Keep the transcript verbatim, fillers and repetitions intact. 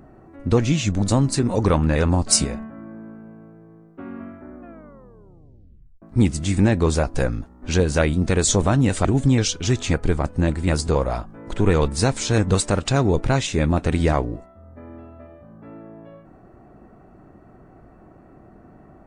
Do dziś budzącym ogromne emocje. Nic dziwnego zatem, że zainteresowanie fa również życie prywatne gwiazdora, które od zawsze dostarczało prasie materiału.